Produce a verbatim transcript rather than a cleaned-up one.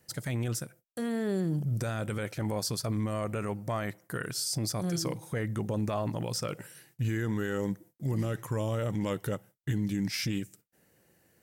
fängelser. Mm. Där det verkligen var så, så här mördare och bikers som satt mm. i så skägg och bandana och var så här, yeah man, when I cry I'm like a Indian chief.